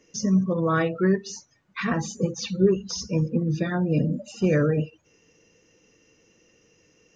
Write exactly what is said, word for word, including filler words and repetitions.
Simple Lie groups has its roots in invariant theory.